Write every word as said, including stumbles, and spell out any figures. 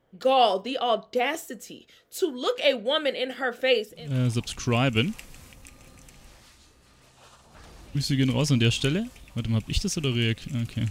gall, the audacity to look a woman in her face and äh, subscriben. Grüße gehen raus an der Stelle. Warte mal, hab ich das oder Reak? Okay.